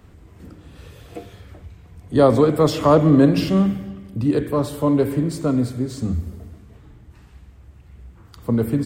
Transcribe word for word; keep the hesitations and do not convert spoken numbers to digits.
Ja, so etwas schreiben Menschen, die etwas von der Finsternis wissen. Von der Finsternis